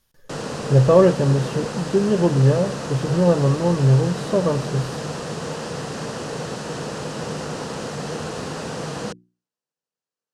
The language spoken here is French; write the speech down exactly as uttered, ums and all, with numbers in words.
La parole est à Monsieur Denys Robiliard, pour soutenir l'amendement numéro cent vingt-six.